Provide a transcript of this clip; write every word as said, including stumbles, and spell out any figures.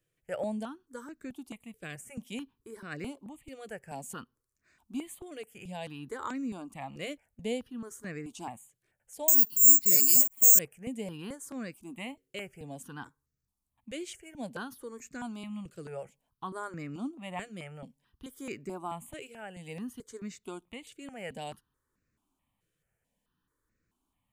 Ve ondan daha kötü teklif versin ki ihale bu firmada kalsın. Bir sonraki ihaleyi de aynı yöntemle B firmasına vereceğiz. Sonrakini C'ye, sonrakini D'ye, sonrakini de E firmasına. beş firmada sonuçtan memnun kalıyor. Alan memnun, veren memnun. Peki devasa ihalelerin seçilmiş dört beş firmaya dağıt